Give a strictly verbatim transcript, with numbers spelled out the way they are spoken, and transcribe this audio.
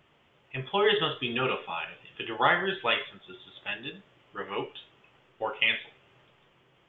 Employers must be notified if a driver's license is suspended, revoked, or canceled.